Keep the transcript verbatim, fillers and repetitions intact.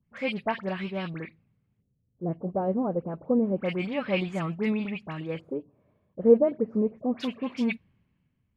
près du parc de la Rivière Bleue. La comparaison avec un premier état des lieux réalisé en deux mille huit par l'I A C révèle que son extension continue